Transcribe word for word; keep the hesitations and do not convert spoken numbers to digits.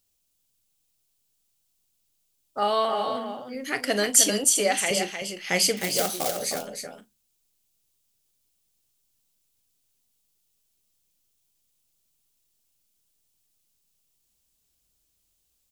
哦，因为他可能情节还是还是还是比较好的，是吧？是吧？